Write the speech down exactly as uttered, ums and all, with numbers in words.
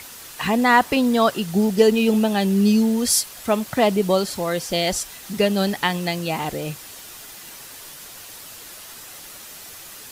hanapin nyo, i-google nyo yung mga news from credible sources. Ganon ang nangyari.